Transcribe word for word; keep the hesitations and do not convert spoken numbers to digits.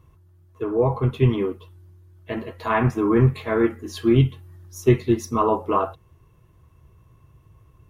The war continued, and at times the wind carried the sweet, sickly smell of blood.